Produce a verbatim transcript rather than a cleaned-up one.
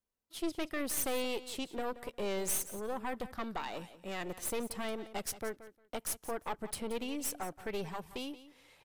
Cheesemakers say cheap milk is a little hard to come by, and at the same time, export, export opportunities are pretty healthy.